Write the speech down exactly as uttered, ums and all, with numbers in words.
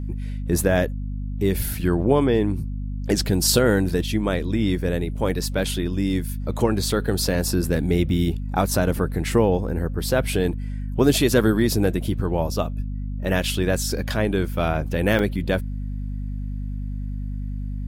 is that if your woman is concerned that you might leave at any point, especially leave according to circumstances that may be outside of her control and her perception, well, then she has every reason then to keep her walls up. And actually, that's a kind of uh, dynamic you definitely